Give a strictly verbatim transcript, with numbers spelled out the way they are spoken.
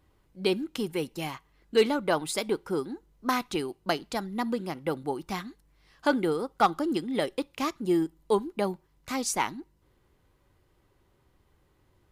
Đến khi về già, người lao động sẽ được hưởng ba triệu bảy trăm năm mươi ngàn đồng mỗi tháng. Hơn nữa còn có những lợi ích khác như ốm đau, thai sản,